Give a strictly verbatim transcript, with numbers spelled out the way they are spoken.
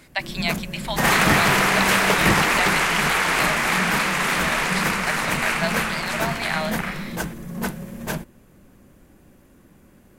taký nejaký defaultný normálny, ale